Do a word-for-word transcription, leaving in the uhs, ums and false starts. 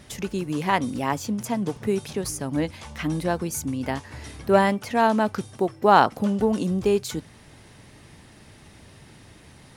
줄이기 위한 야심찬 목표의 필요성을 강조하고 있습니다. 또한 트라우마 극복과 공공임대주